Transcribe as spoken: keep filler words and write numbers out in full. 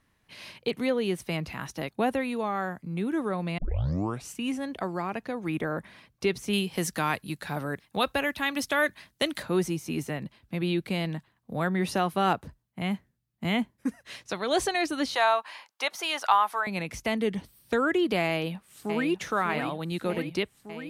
It really is fantastic. Whether you are new to romance or a seasoned erotica reader, Dipsea has got you covered. What better time to start than cozy season? Maybe you can warm yourself up. Eh? Eh? So for listeners of the show, Dipsea is offering an extended thirty-day free trial free, when you go free, to dip free.